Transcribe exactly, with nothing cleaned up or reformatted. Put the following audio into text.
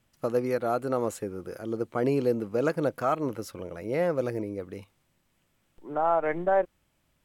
பதவியை ராஜினாமா செய்தது அல்லது பணியிலேருந்து விலகின காரணத்தை சொல்லுங்களேன். ஏன் விலகுனீங்க அப்படி? நான் ரெண்டாயிரத்தி